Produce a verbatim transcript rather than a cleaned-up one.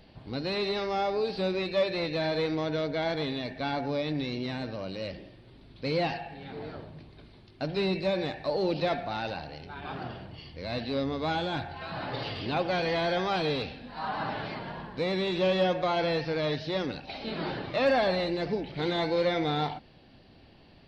မသေးကြပါဘူးဆိုပြီးတိုက်တေတာတွေမော်တော်ကားတွေနဲ့ကာကွယ်နေ냐တော့လေတရားအသေးဓာတ်နဲ့အိုဓာတ်ပါလာတယ်ဒကာကျွယ်မပါလားနောက်ကဒကာဓမ္မတွေသေးသေးချာချာပါတယ်ဆိုတော့ရှင်းမလားအဲ့ဒါတွေနှစ်ခုခန္ဓာကိုယ်ထဲမှာ